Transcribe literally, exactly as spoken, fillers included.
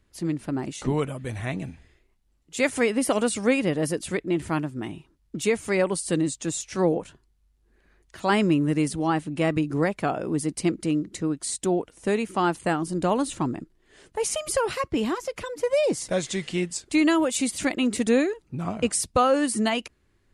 some information. Good, I've been hanging. Jeffrey, this I'll just read it as it's written in front of me. Jeffrey Elderston is distraught, claiming that his wife Gabby Greco was attempting to extort thirty-five thousand dollars from him. They seem so happy. How's it come to this? Those two kids. Do you know what she's threatening to do? No. Expose naked